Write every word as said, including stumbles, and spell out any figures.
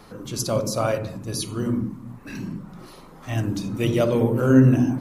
just outside this room. And the yellow urn